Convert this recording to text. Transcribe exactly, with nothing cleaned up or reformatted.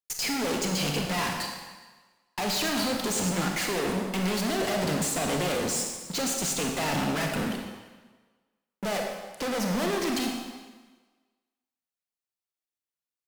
It's too late to take it back. I sure hope this is not true, and there's no evidence that it is, just to state that on record. But there was one other de-